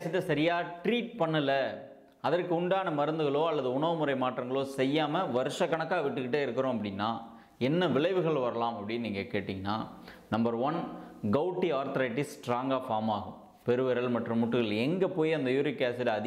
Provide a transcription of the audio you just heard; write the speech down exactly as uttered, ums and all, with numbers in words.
சரியாக ட்ரீட் பண்ணலை, அதற்கு உண்டான மருந்துகளோ அல்லது உணவு முறை மாற்றங்களோ செய்யாமல் வருஷக்கணக்காக விட்டுக்கிட்டே இருக்கிறோம் அப்படின்னா என்ன விளைவுகள் வரலாம் அப்படின்னு நீங்கள் கேட்டிங்கன்னா, நம்பர் ஒன், கவுட்டி ஆர்த்ரைட்டிஸ் ஸ்ட்ராங்காக ஃபார்ம் ஆகும். பெருவிரல் மற்றும் முட்டுகள் எங்கே போய் அந்த யூரிக் ஆசிட்